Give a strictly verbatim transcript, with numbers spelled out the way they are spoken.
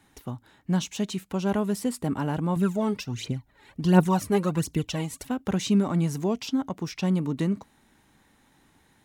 Nasz przeciwpożarowy system alarmowy włączył się. Dla własnego bezpieczeństwa prosimy o niezwłoczne opuszczenie budynku.